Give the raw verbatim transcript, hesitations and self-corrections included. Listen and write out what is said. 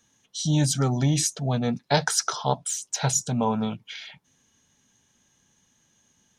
He is released when an ex-cop's testimony